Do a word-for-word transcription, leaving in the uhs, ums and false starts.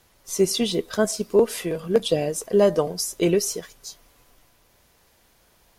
Ses sujets principaux furent le jazz, la danse et le cirque.